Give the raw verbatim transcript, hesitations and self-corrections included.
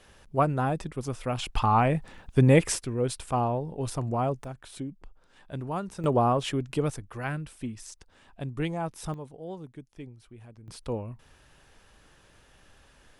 One night it was a thrush pie, the next a roast fowl or some wild duck soup, and once in a while she would give us a grand feast and bring out some of all the good things we had in store.